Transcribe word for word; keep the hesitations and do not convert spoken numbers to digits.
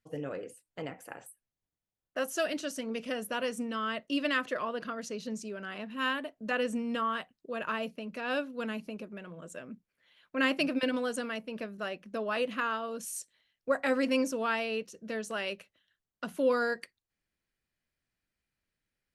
the noise and excess. That's so interesting, because that is not, even after all the conversations you and I have had, that is not what I think of when I think of minimalism. When I think of minimalism, I think of like the White House, where everything's white. There's like a fork,